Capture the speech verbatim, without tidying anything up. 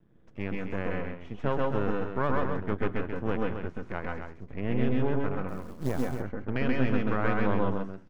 And uh, she tells the brother to go get the flick with this guy's companion with. Yeah, yeah, sure. The man's name is Brian Lomas.